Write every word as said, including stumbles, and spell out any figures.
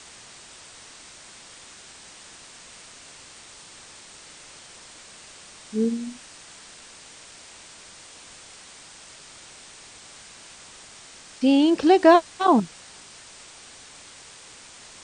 Hum. Sim, que legal.